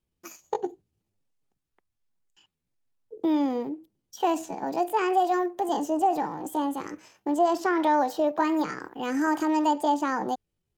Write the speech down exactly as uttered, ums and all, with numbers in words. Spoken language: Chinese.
嗯，确实，我觉得自然界中不仅是这种现象，我记得上周我去观鸟，然后他们在介绍那